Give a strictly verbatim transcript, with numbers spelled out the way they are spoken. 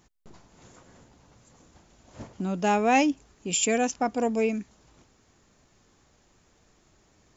ну давай еще раз попробуем